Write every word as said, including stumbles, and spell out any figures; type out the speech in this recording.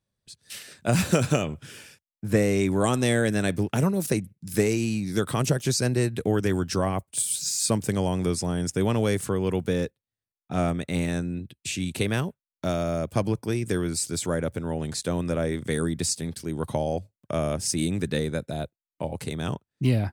Um, they were on there, and then I I don't know if they they their contract just ended or they were dropped, something along those lines. They went away for a little bit, um, and she came out uh, publicly. There was this write-up in Rolling Stone that I very distinctly recall uh, seeing the day that that all came out. Yeah.